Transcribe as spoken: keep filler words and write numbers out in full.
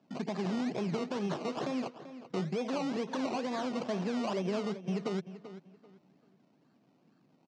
بتخزين الداتا والسيستم البروجرامز وكل حاجه انا عايز اخزنها على جهاز الكمبيوتر.